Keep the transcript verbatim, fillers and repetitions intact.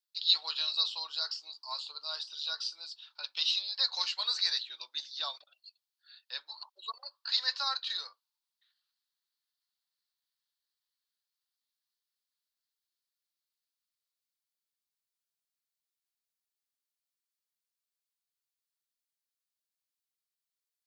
bilgiyi hocanıza soracaksınız, ansiklopediden araştıracaksınız. Hani peşinde koşmanız gerekiyordu o bilgiyi almak için. E bu o zaman kıymeti artıyor.